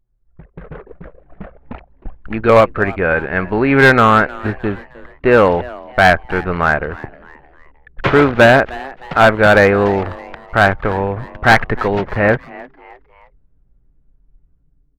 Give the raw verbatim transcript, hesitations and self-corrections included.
you go up pretty good. And believe it or not, this is still faster than ladders. To prove that, I've got a little practical practical test.